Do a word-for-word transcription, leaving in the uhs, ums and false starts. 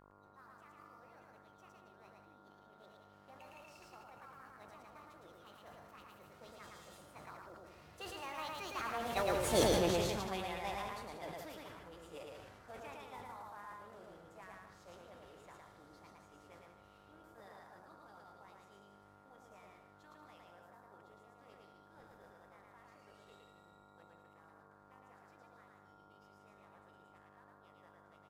的武器，也是成为人类安全的最大威胁。可战一旦爆发，没有赢家，谁也别想独善其身。因此，很多朋友都关心，目前中美和三国之间对比各自核弹发射的水平会不会增高？那讲这个话题，必须先了解一下当年的美